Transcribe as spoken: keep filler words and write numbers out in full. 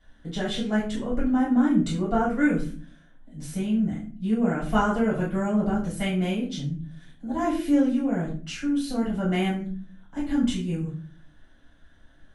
which I should like to open my mind to about Ruth, and seeing that you are a father of a girl about the same age, and, and that I feel you are a true sort of a man, I come to you.